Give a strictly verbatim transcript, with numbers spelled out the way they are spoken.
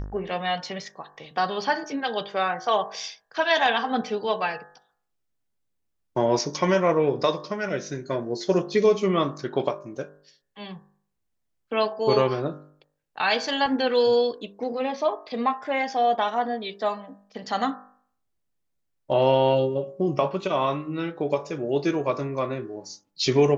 듣고 이러면 재밌을 것 같아. 나도 사진 찍는 거 좋아해서 카메라를 한번 들고 와봐야겠다. 어, 와서 카메라로, 나도 카메라 있으니까 뭐 서로 찍어주면 될 것 같은데? 응. 그러고 그러면은, 아이슬란드로 입국을 해서 덴마크에서 나가는 일정 괜찮아? 어, 뭐 나쁘지 않을 것 같아. 뭐 어디로 가든 간에 뭐 집으로